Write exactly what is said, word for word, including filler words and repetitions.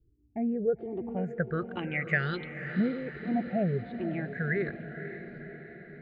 Are you looking to close the book on your job? Maybe turn a page in your career.